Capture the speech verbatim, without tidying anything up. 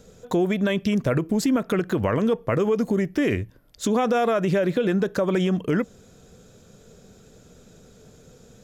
Covid nineteen தடுப்பூசி மக்களுக்கு வழங்கப்படுவது குறித்து சுகாதார அதிகாரிகள் எந்த கவலையும் எழு